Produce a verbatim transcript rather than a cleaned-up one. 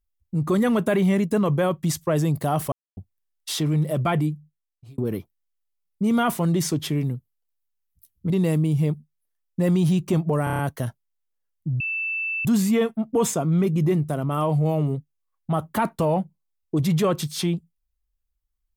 nke onye nwetara ihe nrite Nobel Peace Prize nke afọ ahụ Shirin Ebadi hiwere. N'ime afọ ndị sochirinụ, ndị na-eme ihe na-eme ihe ike mkpọrọ aka duzie mkpọsa mmegide ntaramahụhụ ọnwụ ma katọọ ojiji ọchịchị